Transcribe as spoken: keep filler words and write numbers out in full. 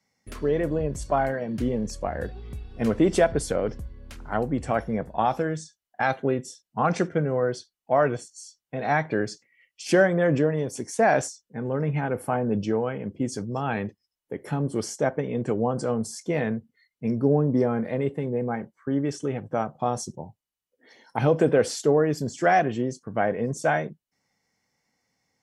Creatively inspire and be inspired. And with each episode, I will be talking of authors, athletes, entrepreneurs, artists, and actors sharing their journey of success and learning how to find the joy and peace of mind that comes with stepping into one's own skin and going beyond anything they might previously have thought possible. I hope that their stories and strategies provide insight,